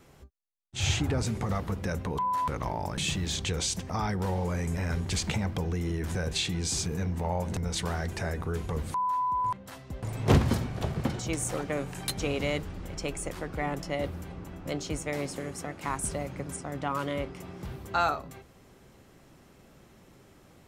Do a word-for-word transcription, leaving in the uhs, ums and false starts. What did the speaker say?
She doesn't put up with that bullshit at all. She's just eye-rolling and just can't believe that she's involved in this ragtag group of She's sort of jaded, takes it for granted, and she's very sort of sarcastic and sardonic. Oh.